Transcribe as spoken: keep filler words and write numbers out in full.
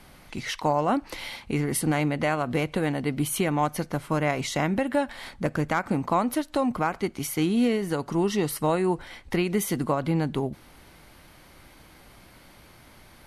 škola, izveli su naime dela Beethovena, Debussyja, Mozarta, Forea i Schönberga. Dakle, takvim koncertom kvartet Isaije je zaokružio svoju trideset godina dugu